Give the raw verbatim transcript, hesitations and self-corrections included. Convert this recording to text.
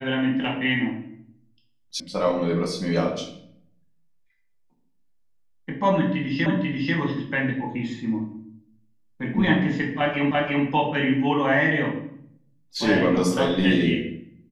veramente la pena. Sì, sarà uno dei prossimi viaggi. E poi, come ti dicevo, ti dicevo, si spende pochissimo. Per cui Mm. anche se paghi un, paghi un po' per il volo aereo, poi Sì, hai quando una stai grossa lì.